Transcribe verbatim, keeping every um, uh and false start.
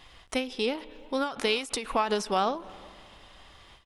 They here? Will not these do quite as well?